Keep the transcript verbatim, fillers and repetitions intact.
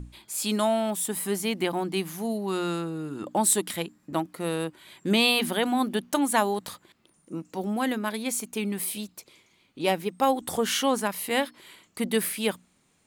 Sinon, on se faisait des rendez-vous euh, en secret. Donc, euh, mais vraiment de temps à autre. Pour moi, le marié, c'était une fuite. Il n'y avait pas autre chose à faire que de fuir.